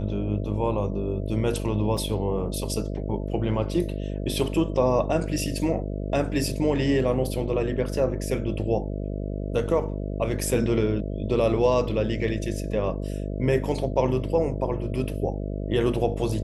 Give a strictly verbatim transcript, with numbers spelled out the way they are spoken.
de, de, voilà, de, de mettre le doigt sur, euh, sur cette pro- problématique. Et surtout, tu as implicitement, implicitement lié la notion de la liberté avec celle de droit. D'accord? Avec celle de, le- de la loi, de la légalité, et cetera. Mais quand on parle de droit, on parle de deux droits. Il y a le droit positif